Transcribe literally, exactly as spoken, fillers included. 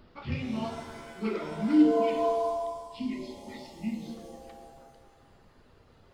came up with a new way to express music.